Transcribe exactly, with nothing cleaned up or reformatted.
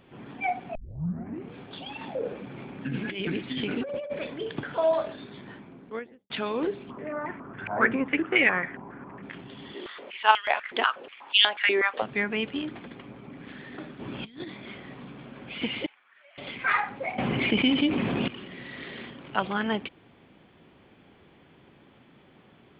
Baby chicken. Where's his toes? Where do you think they are? He's all wrapped up. You know like how you wrap up your babies? Yeah. Alana.